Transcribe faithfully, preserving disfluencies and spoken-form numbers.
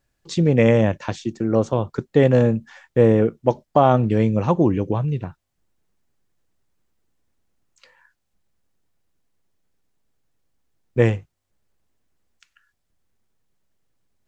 호치민에 다시 들러서 그때는 예, 먹방 여행을 하고 오려고 합니다. 네.